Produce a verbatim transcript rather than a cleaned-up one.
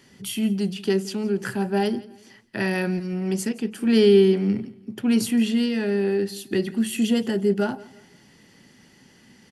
d'études, d'éducation, de travail. Euh, mais c'est vrai que tous les, tous les sujets, euh, su- bah, du coup, sujettes à débat,